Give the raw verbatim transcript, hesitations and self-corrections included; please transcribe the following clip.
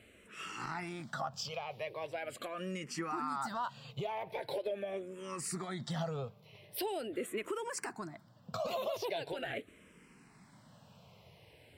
はい、こちらでございます。こんにちは。こんにちは。いや、やっぱり子供、すごい来はる。そうですね。子供しか来ない。子供しか来ない。